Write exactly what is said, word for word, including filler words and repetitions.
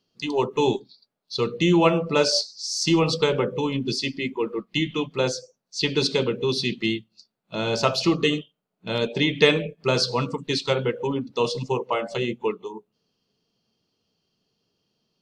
T O two. So T one plus C one square by two into C P equal to T two plus C two square by two C P. Uh, substituting uh, three ten plus one fifty square by two into one thousand four point five equal to